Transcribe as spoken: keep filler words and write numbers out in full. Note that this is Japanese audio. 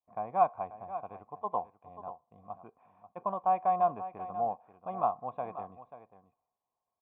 会が開催されることとなっています。でこの大会なんですけれども、今申し上げたように